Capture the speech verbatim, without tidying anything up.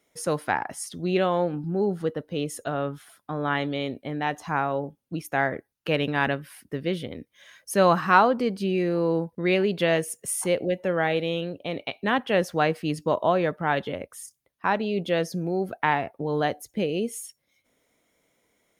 so fast. We don't move with the pace of alignment, and that's how we start getting out of the vision. So how did you really just sit with the writing, and not just Wifey's, but all your projects? How do you just move at Willette's pace